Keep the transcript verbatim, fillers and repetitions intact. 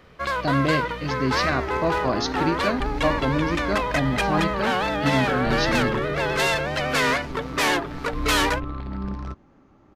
També es deixà poca escrita, poca música homofònica en el Renaixement.